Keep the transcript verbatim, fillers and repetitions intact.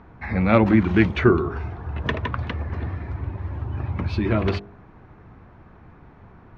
and that'll be the big tur. See how this